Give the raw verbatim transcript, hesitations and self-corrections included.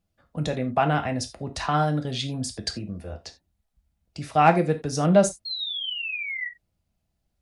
unter dem Banner eines brutalen Regimes betrieben wird. Die Frage wird besonders